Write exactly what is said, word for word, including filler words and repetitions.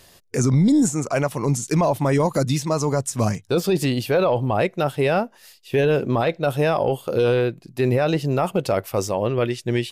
Also mindestens einer von uns ist immer auf Mallorca, diesmal sogar zwei. Das ist richtig. Ich werde auch Mike nachher, ich werde Mike nachher auch äh, den herrlichen Nachmittag versauen, weil ich nämlich